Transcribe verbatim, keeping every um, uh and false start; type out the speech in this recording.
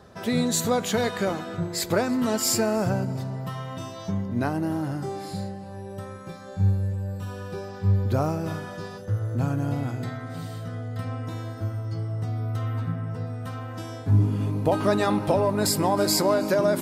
Djetinjstva čeka spremna sad na nas, da, na nas. Poklanjam polovne snove svoje telefone.